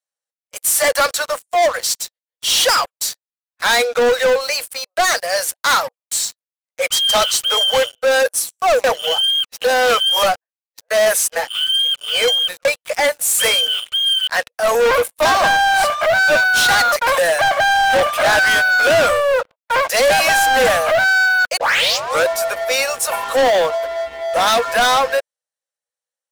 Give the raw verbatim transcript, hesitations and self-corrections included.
It said unto the forest, shout! Hang all your leafy banners out! It touched the woodbird's phone. There snap, music and sing, and our farms go chanting there, for clarion blow, day is near. It went to the fields of corn, bow down and